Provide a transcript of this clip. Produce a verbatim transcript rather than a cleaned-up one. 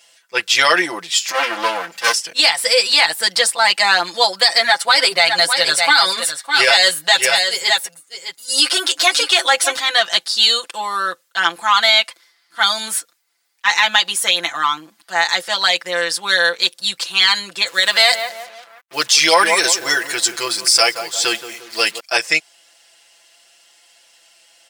Like Giardia would destroy your lower intestine. Yes, it, yes, just like um, well, that, and that's why they diagnosed why it, as Crohn's, it as Crohn's. Yeah. Because that's, yeah. it's, that's it's, you can get, can't you get like some kind of acute or um, chronic Crohn's? I, I might be saying it wrong, but I feel like there's where it, you can get rid of it. Well, Giardia is weird because it goes in cycles. So, like, I think